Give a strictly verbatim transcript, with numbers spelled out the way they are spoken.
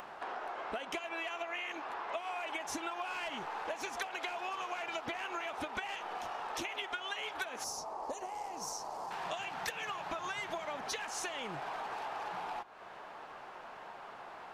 They go to the other end. Oh, he gets in the way. This is going to go all the way to the boundary off the back. Can you believe this? It has. I do not believe what I've just seen.